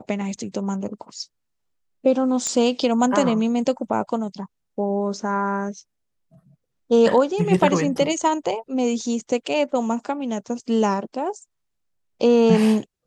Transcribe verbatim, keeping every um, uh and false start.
apenas estoy tomando el curso. Pero no sé, quiero mantener Ah, mi mente ocupada con otras cosas. Eh, oye, ¿y me qué te pareció cuento? interesante, me dijiste que tomas caminatas largas. Em,